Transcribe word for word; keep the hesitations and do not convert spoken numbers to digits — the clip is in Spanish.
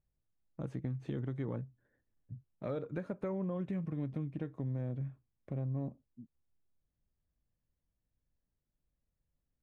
Así que sí, yo creo que igual. A ver, déjate una última porque me tengo que ir a comer. Para no.